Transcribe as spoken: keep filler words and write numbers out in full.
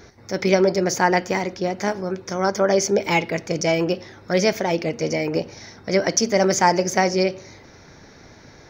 तो फिर हमने जो मसाला तैयार किया था वो हम थोड़ा थोड़ा इसमें ऐड करते जाएंगे और इसे फ्राई करते जाएंगे। और जब अच्छी तरह मसाले के साथ ये